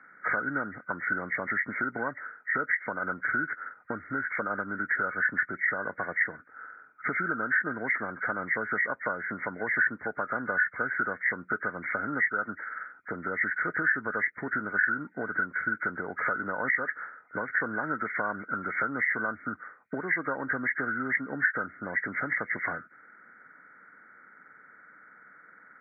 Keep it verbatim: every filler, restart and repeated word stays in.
Ukraine am vierundzwanzigsten Februar selbst von einem Krieg und nicht von einer militärischen Spezialoperation. Für viele Menschen in Russland kann ein solches Abweichen vom russischen Propagandasprech jedoch zum bitteren Verhängnis werden, denn wer sich kritisch über das Putin-Regime oder den Krieg in der Ukraine äußert, läuft schon lange Gefahr, im Gefängnis zu landen oder sogar unter mysteriösen Umständen aus dem Fenster zu fallen.